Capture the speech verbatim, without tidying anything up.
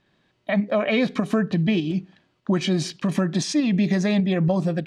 and or A is preferred to B, which is preferred to C because A and B are both at the